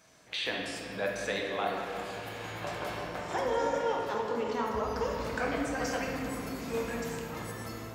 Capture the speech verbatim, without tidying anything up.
Actions that save life. Hello, how can we now welcome? Come inside.